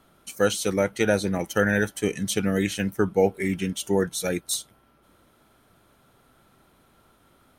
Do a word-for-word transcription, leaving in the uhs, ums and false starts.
was first selected as an alternative to incineration for bulk agent storage sites.